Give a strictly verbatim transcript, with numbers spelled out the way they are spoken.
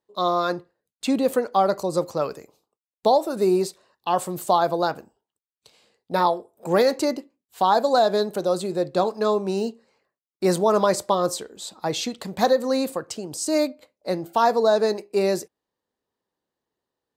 on two different articles of clothing. Both of these are from five eleven. Now, granted, five eleven, for those of you that don't know me, is one of my sponsors. I shoot competitively for Team Sig, and five eleven is